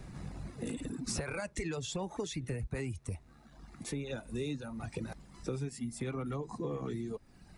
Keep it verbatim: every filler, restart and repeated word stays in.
Cerraste los ojos y te despediste. Sí, de ella más que nada. Entonces si cierro el ojo y digo,